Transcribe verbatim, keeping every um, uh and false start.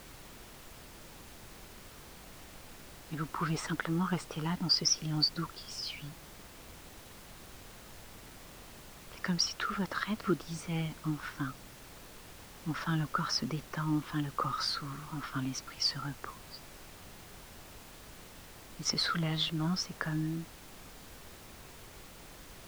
Et vous pouvez simplement rester là dans ce silence doux qui suit. C'est comme si tout votre être vous disait « enfin ». Enfin le corps se détend, enfin le corps s'ouvre, enfin l'esprit se repose. Et ce soulagement, c'est comme